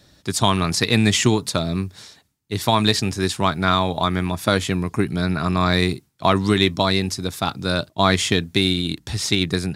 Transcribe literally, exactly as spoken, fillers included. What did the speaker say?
the timeline. So in the short term, if I'm listening to this right now, I'm in my first year in recruitment, and I I really buy into the fact that I should be perceived as an